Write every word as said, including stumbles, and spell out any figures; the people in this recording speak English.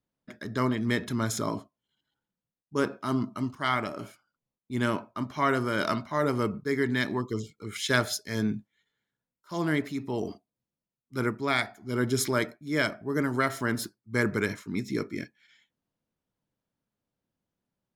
I don't admit to myself, but I'm I'm proud of. You know, I'm part of a I'm part of a bigger network of, of chefs and culinary people that are Black that are just like, yeah, we're going to reference berbere from Ethiopia.